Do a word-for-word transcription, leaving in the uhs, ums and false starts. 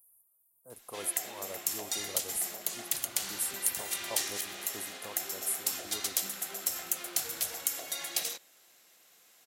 Elle correspond à la biodégradation ultime des substances organiques résultant d'une action biologique.